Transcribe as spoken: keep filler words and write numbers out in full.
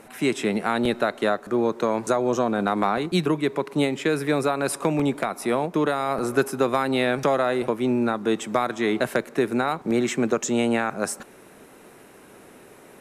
kwiecień, a nie tak jak było to założone na maj. I drugie potknięcie związane z komunikacją, która zdecydowanie wczoraj powinna być bardziej efektywna. Mieliśmy do czynienia z